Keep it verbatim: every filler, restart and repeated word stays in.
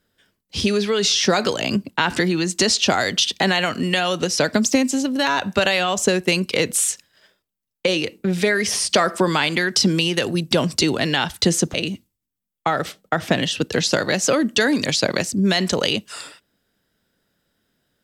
he was really struggling after he was discharged. And I don't know the circumstances of that, but I also think it's a very stark reminder to me that we don't do enough to support are are finished with their service or during their service mentally.